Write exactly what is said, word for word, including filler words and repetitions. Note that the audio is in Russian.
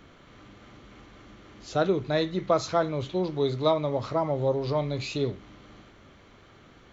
салют найди пасхальную службу из главного храма вооруженных сил